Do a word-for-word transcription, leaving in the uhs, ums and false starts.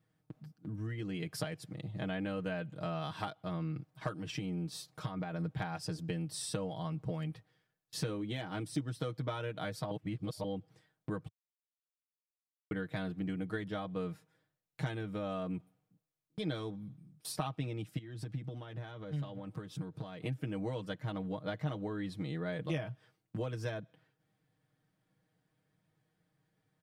really excites me. And I know that uh, um, Heart Machine's combat in the past has been so on point. So yeah, I'm super stoked about it. I saw Beef Muscle Twitter account has been doing a great job of kind of, um, you know, stopping any fears that people might have. I mm. saw one person reply, "Infinite Worlds." That kind of that kind of worries me, right? Like, yeah. What is that?